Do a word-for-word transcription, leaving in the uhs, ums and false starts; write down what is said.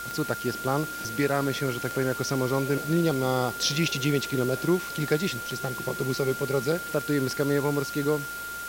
Co taki jest plan? Zbieramy się, że tak powiem, jako samorządy. Linia ma trzydzieści dziewięć kilometrów, kilkadziesiąt przystanków autobusowych po drodze. Startujemy z Kamienia Pomorskiego.